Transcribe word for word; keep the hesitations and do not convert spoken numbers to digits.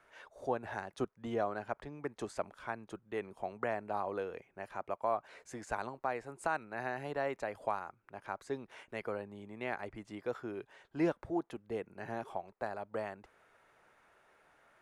ควรหาจุดเดียวนะครับซึ่งเป็นจุดสำคัญจุดเด่นของแบรนด์เราเลยนะครับแล้วก็สื่อสารลงไปสั้นๆนะฮะให้ได้ใจความนะครับซึ่งในกรณีนี้เนี่ย ไอ พี จี ก็คือเลือกพูดจุดเด่นนะฮะของแต่ละแบรนด์